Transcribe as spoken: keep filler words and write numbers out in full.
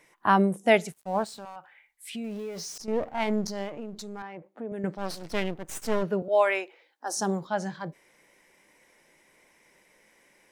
I'm thirty-four, so a few years still, and uh, into my premenopausal journey, but still the worry as someone who hasn't had